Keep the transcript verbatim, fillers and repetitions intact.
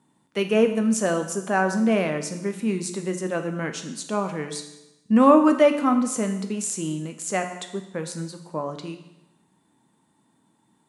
They gave themselves a thousand airs and refused to visit other merchants' daughters, nor would they condescend to be seen except with persons of quality.